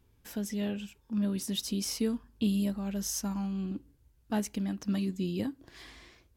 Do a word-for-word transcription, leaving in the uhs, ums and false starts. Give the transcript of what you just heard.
fazer o meu exercício e agora são basicamente meio-dia